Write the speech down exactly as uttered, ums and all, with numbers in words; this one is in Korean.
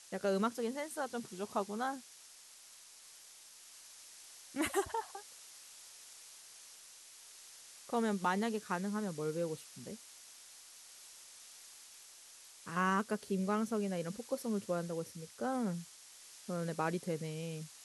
약간 음악적인 센스가 좀 부족하구나. 그러면 만약에 가능하면 뭘 배우고 싶은데? 아, 아까 김광석이나 이런 포크송을 좋아한다고 했으니까, 그러네, 말이 되네.